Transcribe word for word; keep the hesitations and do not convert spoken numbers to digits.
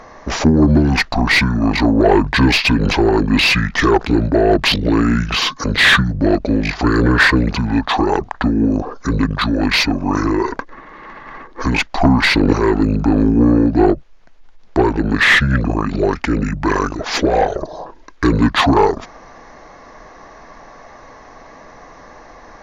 The foremost pursuers arrived just in time to see Captain Bob's legs and shoe buckles vanishing through the trap door in the joist overhead, his person having been whirled up by the machinery like any bag of flour, and the trap